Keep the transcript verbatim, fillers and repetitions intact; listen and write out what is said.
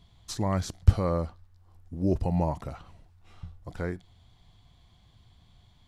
slice per warper marker. Okay.